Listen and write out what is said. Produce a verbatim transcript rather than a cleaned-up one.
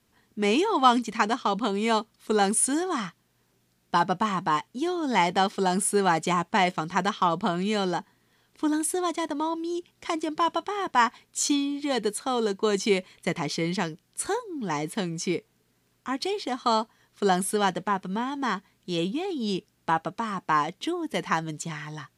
没有忘记他的好朋友弗朗斯瓦。巴巴爸爸又来到弗朗斯瓦家拜访他的好朋友了。弗朗斯瓦家的猫咪看见巴巴爸爸，亲热地凑了过去，在他身上蹭来蹭去。而这时候，弗朗斯瓦的爸爸妈妈也愿意巴巴爸爸住在他们家了。